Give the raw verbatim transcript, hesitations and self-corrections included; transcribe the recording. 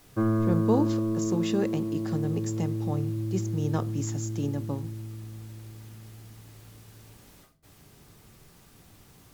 From both a social and economic standpoint, this may not be sustainable.